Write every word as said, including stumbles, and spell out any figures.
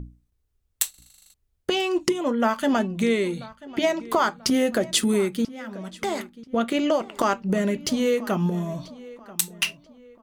ping tin loke magge pien kot tie ka chwe ki yamo matek wa ki lot kot bene tie ka mo